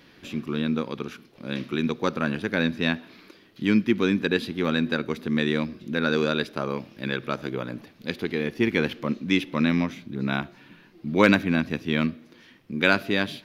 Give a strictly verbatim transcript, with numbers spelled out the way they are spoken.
incluyendo, otros, eh, incluyendo cuatro años de carencia y un tipo de interés equivalente al coste medio de la deuda del Estado en el plazo equivalente. Esto quiere decir que disponemos de una buena financiación gracias